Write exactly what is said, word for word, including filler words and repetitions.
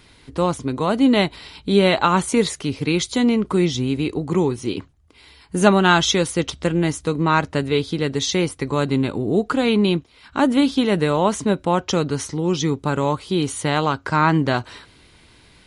osme godine je asirski hrišćanin koji živi u Gruziji. Zamonašio se četrnaestog marta dve hiljade šeste. godine u Ukrajini, a dve hiljade osme. počeo da služi u parohiji sela Kanda